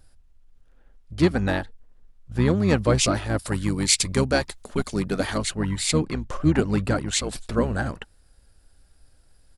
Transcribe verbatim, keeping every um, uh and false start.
Given that, the only advice I have for you is to go back quickly to the house where you so imprudently got yourself thrown out.